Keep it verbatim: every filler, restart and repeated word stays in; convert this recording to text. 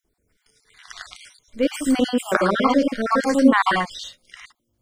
This means a likely close match.